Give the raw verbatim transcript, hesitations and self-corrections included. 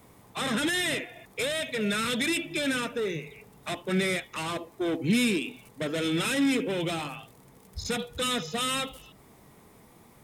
और हमें एक नागरिक के नाते अपने आप को भी बदलना ही होगा। सबका साथ,